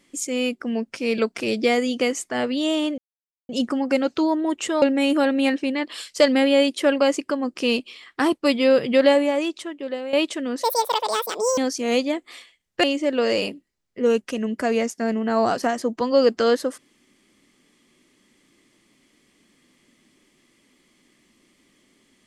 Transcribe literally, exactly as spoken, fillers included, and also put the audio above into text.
dice como que lo que ella diga está bien y como que no tuvo mucho, él me dijo a mí al final, o sea, él me había dicho algo así como que, ay, pues yo, yo le había dicho, yo le había dicho, no sé si él se refería hacia mí o hacia ella, pero dice lo de, lo de que nunca había estado en una boda, o sea, supongo que todo eso fue